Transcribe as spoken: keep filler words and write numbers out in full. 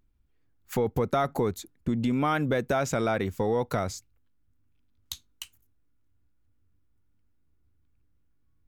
for Port Harcourt to demand better salary for workers.